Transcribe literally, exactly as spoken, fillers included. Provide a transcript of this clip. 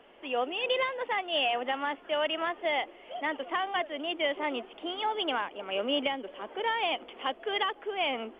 読売ランドさんにお邪魔しております。なんとさんがつにじゅうさんにち金曜日には読売ランド桜園、桜楽園